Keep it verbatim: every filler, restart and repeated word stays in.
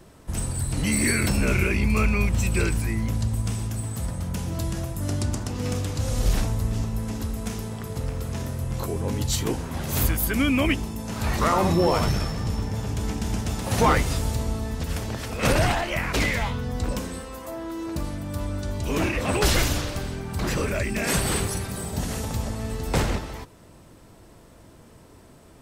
逃げるなら今のうちだぜ。この道を進むのみ。Round one. Fight. 暗いな。